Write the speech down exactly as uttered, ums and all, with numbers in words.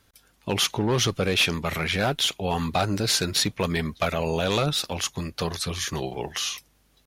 Els colors apareixen barrejats o amb bandes sensiblement paral·leles als contorns dels núvols.